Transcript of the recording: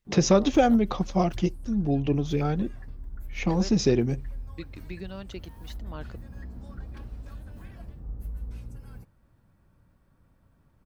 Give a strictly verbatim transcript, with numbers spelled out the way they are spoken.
Tesadüfen mi ka- fark ettin, buldunuz yani? Şans Evet, eseri mi? bir, bir gün önce gitmiştim arka